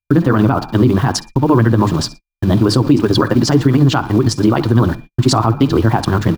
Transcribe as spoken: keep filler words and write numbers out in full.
Prevent their running about and leaving the hats, Popopo rendered them motionless. And then he was so pleased with his work that he decided to remain in the shop and witness the delight of the milliner when she saw how daintily her hats were now trimmed.